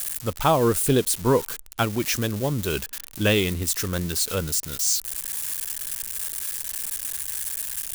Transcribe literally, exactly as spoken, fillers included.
The power of Philip's brook, at which men wondered, lay in his tremendous earnestness.